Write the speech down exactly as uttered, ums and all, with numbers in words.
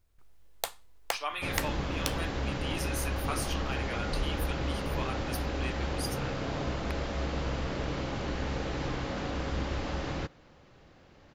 Schwammige Formulierungen wie diese sind fast schon eine Garantie für nicht vorhandenes Problembewusstsein.